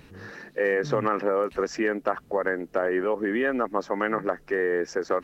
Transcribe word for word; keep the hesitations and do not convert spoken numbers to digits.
Eh, son alrededor de trescientas cuarenta y dos viviendas más o menos las que se,